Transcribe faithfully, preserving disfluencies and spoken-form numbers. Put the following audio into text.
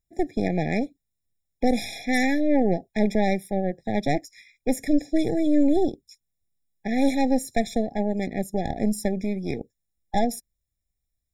the P M I, but how I drive forward projects is completely unique. I have a special element as well, and so do you. Also,